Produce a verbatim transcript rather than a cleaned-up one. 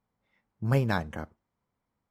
ไม่นานครับ